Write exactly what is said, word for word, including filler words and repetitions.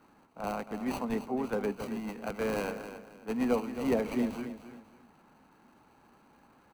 euh, que lui et son épouse avaient, dit, avaient donné leur vie à Jésus.